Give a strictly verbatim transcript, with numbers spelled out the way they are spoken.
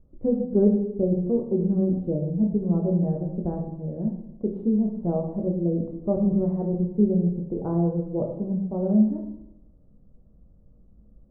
because good, faithful, ignorant Jane had been rather nervous about Amira, that she herself had of late got into a habit of feeling as if the Ayah was watching and following her?